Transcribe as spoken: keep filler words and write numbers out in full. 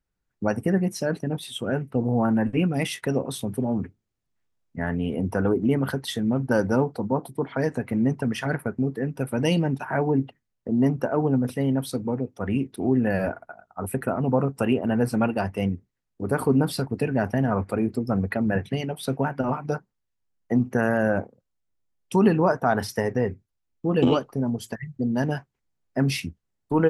وبعد كده جيت سألت نفسي سؤال، طب هو أنا ليه ما عيش كده أصلا طول عمري؟ يعني أنت لو ليه ما خدتش المبدأ ده وطبقته طول حياتك، إن أنت مش عارف هتموت إمتى، فدايما تحاول إن أنت أول ما تلاقي نفسك بره الطريق تقول آه، على فكرة أنا بره الطريق، أنا لازم أرجع تاني. وتاخد نفسك وترجع تاني على الطريق وتفضل مكمل، تلاقي نفسك واحدة واحدة أنت طول الوقت على استعداد، طول الوقت أنا مستعد إن أنا امشي،